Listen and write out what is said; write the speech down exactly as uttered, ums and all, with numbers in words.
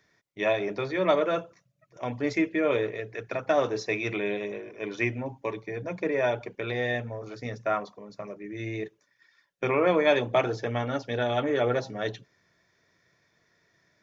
Ya, y entonces yo la verdad, a un principio he, he- he tratado de seguirle el ritmo porque no quería que peleemos, recién estábamos comenzando a vivir, pero luego ya de un par de semanas, mira, a mí la verdad se me ha hecho